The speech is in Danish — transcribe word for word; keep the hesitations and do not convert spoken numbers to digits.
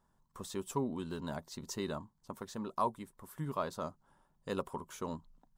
på C O to udledende aktiviteter, som for eksempel afgift på flyrejser eller produktion.